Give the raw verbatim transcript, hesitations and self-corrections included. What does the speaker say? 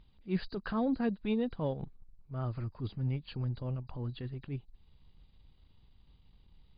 If the Count had been at home, Mavra Kuzminichna went on apologetically,